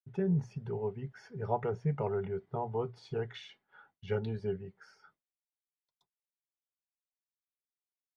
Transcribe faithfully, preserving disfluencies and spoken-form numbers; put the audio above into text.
Capitaine Sidorowicz est remplacé par le lieutenant Wojciech Januszewicz.